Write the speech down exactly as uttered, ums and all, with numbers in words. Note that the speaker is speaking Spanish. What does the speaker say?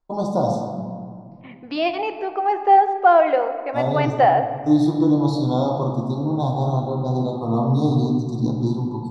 ¿Cómo estás? Bien, ¿y tú cómo estás, Pablo? ¿Qué me Ay, cuentas? estoy súper emocionada porque tengo unas ganas locas de ir a Colombia y yo te quería pedir un poquito.